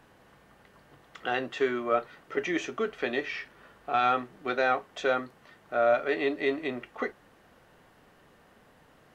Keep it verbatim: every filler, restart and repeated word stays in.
and to uh, produce a good finish um, without um, uh, in, in, in quick